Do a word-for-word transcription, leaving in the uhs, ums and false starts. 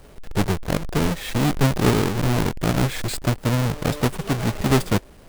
Por lo tanto, sí, dentro de una de cada se está poniendo esto fotos de estilo